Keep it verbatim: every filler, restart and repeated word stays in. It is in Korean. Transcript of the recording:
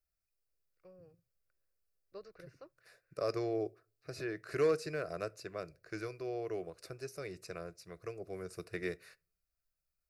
어. 너도 그랬어? 나도 사실 그러지는 않았지만 그 정도로 막 천재성이 있지는 않았지만 그런 거 보면서 되게